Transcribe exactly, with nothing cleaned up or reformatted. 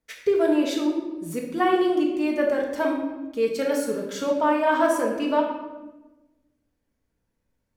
वृष्टिवनेषु ज़िप्लैनिङ्ग् इत्येतदर्थं केचन सुरक्षोपायाः सन्ति वा?